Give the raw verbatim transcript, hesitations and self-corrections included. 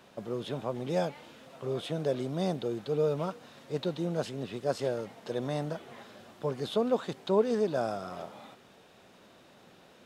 La producción familiar, producción de alimentos y todo lo demás, esto tiene una significancia tremenda porque son los gestores de la,